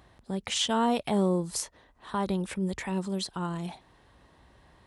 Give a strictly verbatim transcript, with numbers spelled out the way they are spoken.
like shy elves hiding from the traveler's eye.